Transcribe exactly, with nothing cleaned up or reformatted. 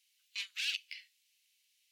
awake.